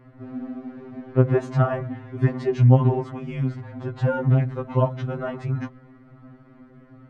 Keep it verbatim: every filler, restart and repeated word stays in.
But this time, vintage models were used to turn back the clock to the nineteen twenties.